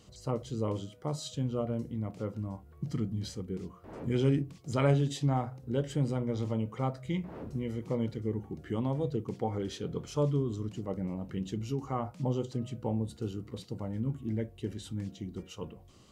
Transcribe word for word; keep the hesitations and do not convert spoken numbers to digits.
Wystarczy założyć pas z ciężarem i na pewno utrudnisz sobie ruch. Jeżeli zależy Ci na lepszym zaangażowaniu klatki, nie wykonuj tego ruchu pionowo, tylko pochyl się do przodu, zwróć uwagę na napięcie brzucha. Może w tym Ci pomóc też wyprostowanie nóg i lekkie wysunięcie ich do przodu.